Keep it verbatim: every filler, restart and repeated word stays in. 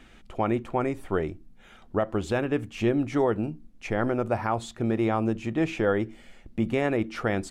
twenty twenty-three, Representative Jim Jordan, chairman of the House Committee on the Judiciary, began a transparent